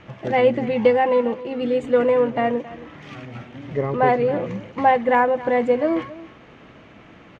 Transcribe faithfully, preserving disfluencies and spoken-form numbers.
రైతు బిడ్డగా నేను ఈ విలేజ్లోనే ఉంటాను. మరియు మా గ్రామ ప్రజలు